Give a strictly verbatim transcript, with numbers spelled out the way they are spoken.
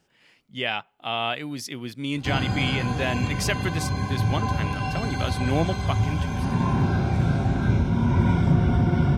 Yeah, uh, it was it was me and Johnny B, and then except for this this one time that I'm telling you about, it was normal fucking Tuesday.